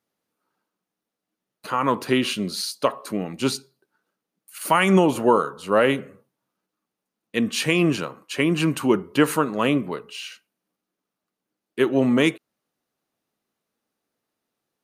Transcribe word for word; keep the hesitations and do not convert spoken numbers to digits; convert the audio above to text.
connotations stuck to them. Just find those words, right? And change them. Change them to a different language. It will make